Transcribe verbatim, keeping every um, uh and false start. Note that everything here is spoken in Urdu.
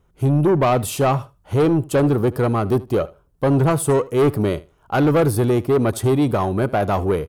ہندو بادشاہ ہیم چندر وکرمادتیہ پندرہ سو ایک میں الور ضلع کے مچھیری گاؤں میں پیدا ہوئے۔